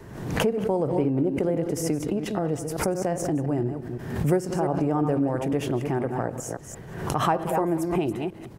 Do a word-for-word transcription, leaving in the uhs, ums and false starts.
Capable of being manipulated to suit each artist's process and whim, versatile beyond their more traditional counterparts. A high-performance paint